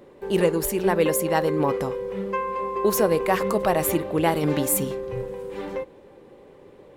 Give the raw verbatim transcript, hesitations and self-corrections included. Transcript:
y reducir la velocidad en moto. Uso de casco para circular en bici.